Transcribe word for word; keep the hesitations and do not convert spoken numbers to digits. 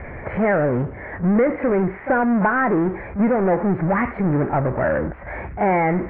Terry, mentoring somebody, you don't know who's watching you, in other words. And